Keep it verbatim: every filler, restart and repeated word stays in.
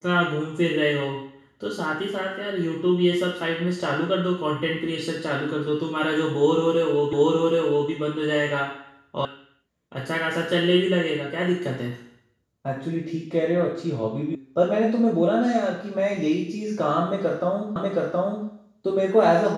हाँ, घूम फिर रहे हो, तो साथ ही साथ यार यूट्यूब ये सब साइड में चालू कर दो, कंटेंट क्रिएशन चालू कर दो। तुम्हारा जो बोर हो रहे हो वो बोर हो रहे हो वो भी बंद हो जाएगा और अच्छा खासा चलने भी लगेगा। क्या दिक्कत है? एक्चुअली ठीक कह रहे हो, अच्छी हॉबी भी। पर मैंने तुम्हें बोला ना यार कि मैं यही चीज काम में करता हूँ, काम में करता हूँ, तो मेरे को एज अ